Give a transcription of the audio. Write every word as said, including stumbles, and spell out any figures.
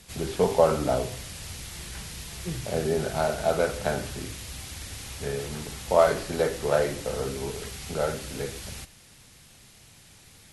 the so-called love, as in other countries. The boy select wife or girl select